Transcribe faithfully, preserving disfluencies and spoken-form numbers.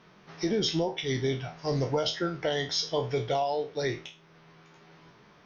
It is located on the western banks of the Dal Lake.